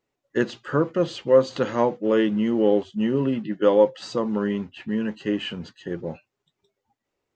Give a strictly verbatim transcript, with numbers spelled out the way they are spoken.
Its purpose was to help lay Newell's newly developed submarine communications cable.